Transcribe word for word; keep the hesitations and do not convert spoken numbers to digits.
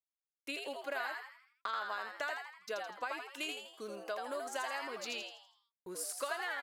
ती उपरांत आवांतांत जगपाइतली गुंतवणूक जाल्या म्हजी, हुस्को ना.